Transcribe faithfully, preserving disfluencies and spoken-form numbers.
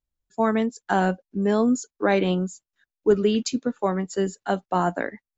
performance of Milne's writings would lead to performances of Bother.